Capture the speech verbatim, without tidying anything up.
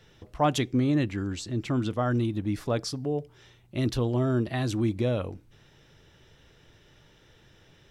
project managers in terms of our need to be flexible and to learn as we go.